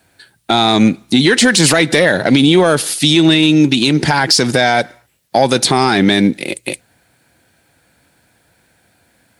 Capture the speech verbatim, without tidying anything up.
Um, your church is right there. I mean, you are feeling the impacts of that all the time. And